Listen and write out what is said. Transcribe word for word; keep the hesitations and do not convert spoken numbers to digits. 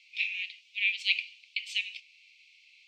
had when I was like in seventh grade.